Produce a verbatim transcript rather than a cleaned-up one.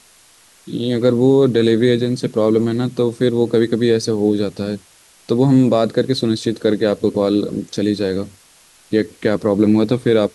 ये अगर वो डिलीवरी एजेंट से प्रॉब्लम है ना, तो फिर वो कभी कभी ऐसे हो जाता है। तो वो हम बात करके सुनिश्चित करके आपको कॉल चली जाएगा कि क्या प्रॉब्लम हुआ, तो फिर आप